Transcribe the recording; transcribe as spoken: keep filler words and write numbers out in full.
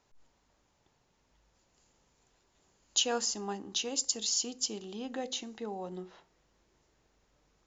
челси манчестер сити лига чемпионов